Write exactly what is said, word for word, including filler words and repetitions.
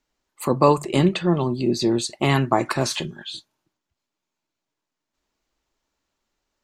for both internal users and by customers.